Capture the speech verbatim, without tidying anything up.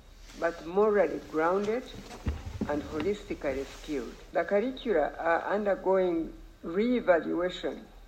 but morally grounded and holistically skilled. The curricula are undergoing re-evaluation